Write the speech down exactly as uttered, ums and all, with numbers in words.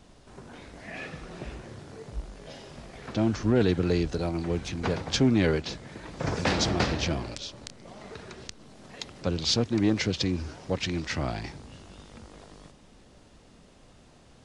Don't really believe that Alan Wood can get too near it against Michael Jones. But it'll certainly be interesting watching him try.